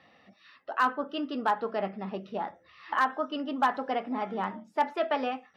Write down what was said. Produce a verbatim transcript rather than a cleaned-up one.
तो आपको किन किन बातों का रखना है ख्याल, आपको किन किन बातों का रखना है ध्यान। सबसे पहले